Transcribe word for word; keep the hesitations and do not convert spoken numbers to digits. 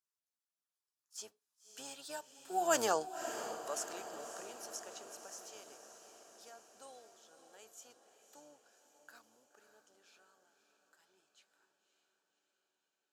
«Теперь я понял!» — воскликнул принц и вскочил с постели. «Я должен найти ту, кому принадлежало колечко».